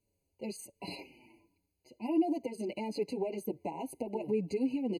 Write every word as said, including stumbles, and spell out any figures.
there's, I don't know that there's an answer to what is the best, but what we do here in the